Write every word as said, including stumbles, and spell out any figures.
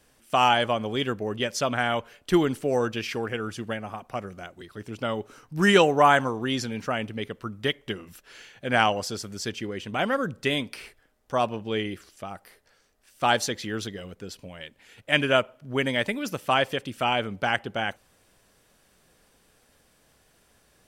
five on the leaderboard, yet somehow two and four are just short hitters who ran a hot putter that week. Like, there's no real rhyme or reason in trying to make a predictive analysis of the situation. But I remember Dink probably, fuck, five, six years ago at this point, ended up winning, I think it was the five fifty-five and back-to-back